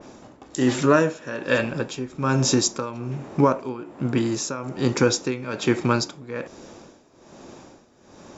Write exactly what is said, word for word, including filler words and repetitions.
If life had an achievement system, what would be some interesting achievements to get?